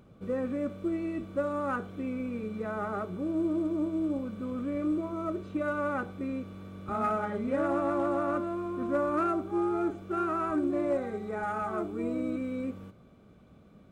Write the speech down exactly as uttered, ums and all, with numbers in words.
Де же питати я буду же мовчати, а як жалко стане я ви.